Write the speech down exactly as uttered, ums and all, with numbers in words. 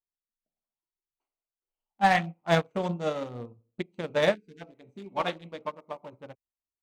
And I have shown the picture there so that you can see what I mean by counterclockwise direction.